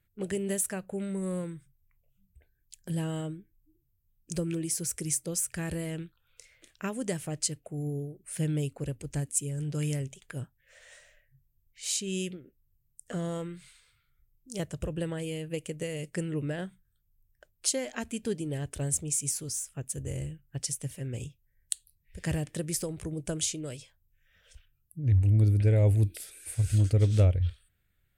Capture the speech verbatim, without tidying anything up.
Mă gândesc acum la Domnul Iisus Hristos, care a avut de-a face cu femei cu reputație îndoielnică. Și uh, iată, problema e veche de când lumea. Ce atitudine a transmis Iisus față de aceste femei pe care ar trebui să o împrumutăm și noi? Din punct de vedere, a avut foarte multă răbdare.